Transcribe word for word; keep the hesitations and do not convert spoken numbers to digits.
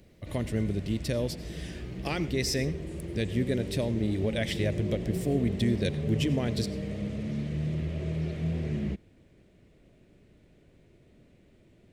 I can't remember the details. I'm guessing that you're going to tell me what actually happened, but before we do that, would you mind just...